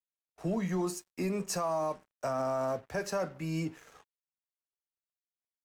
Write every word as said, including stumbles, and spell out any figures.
who use inter uh, peta B